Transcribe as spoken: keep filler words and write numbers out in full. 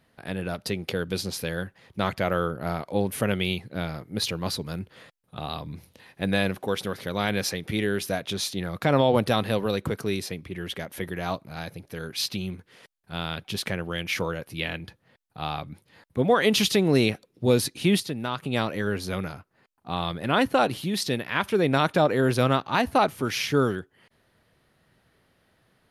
ended up taking care of business there, knocked out our uh, old frenemy, uh, Mister Musselman. Um, and then, of course, North Carolina, Saint Peter's, that just, you know, kind of all went downhill really quickly. Saint Peter's got figured out. Uh, I think their steam uh, just kind of ran short at the end. Um, but more interestingly was Houston knocking out Arizona. Um, and I thought Houston, after they knocked out Arizona, I thought for sure